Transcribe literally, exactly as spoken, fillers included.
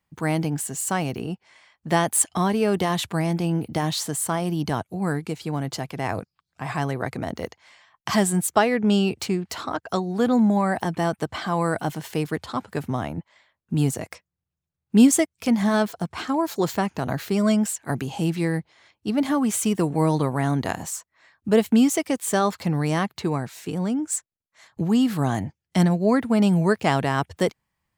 Branding Society. That's audio dash branding dash society dot org if you want to check it out. I highly recommend it. Has inspired me to talk a little more about the power of a favorite topic of mine, music. Music can have a powerful effect on our feelings, our behavior, even how we see the world around us. But if music itself can react to our feelings, we've run an award-winning workout app that